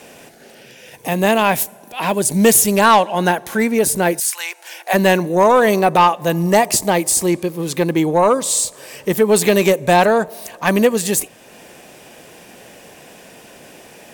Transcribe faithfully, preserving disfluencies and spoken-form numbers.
And then I, I was missing out on that previous night's sleep and then worrying about the next night's sleep, if it was going to be worse, if it was going to get better. I mean, it was just